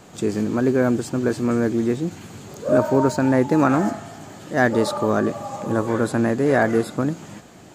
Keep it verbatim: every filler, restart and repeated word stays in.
చేసింది. మళ్ళీ ఇక్కడ కనిపిస్తున్న ప్లస్ సింబల్ మీద క్లిక్ చేసి ఇలా ఫొటోస్ అన్నీ అయితే మనం యాడ్ చేసుకోవాలి. ఇలా ఫొటోస్ అన్నీ అయితే యాడ్ చేసుకొని